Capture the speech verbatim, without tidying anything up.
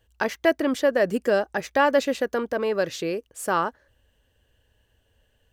अष्टत्रिंशदधिक अष्टादशशतं तमे वर्षे सा